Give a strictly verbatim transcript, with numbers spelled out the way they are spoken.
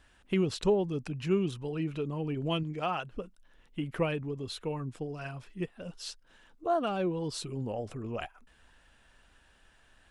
He was told that the Jews believed in only one God, but he cried with a scornful laugh, "Yes, but I will soon alter that."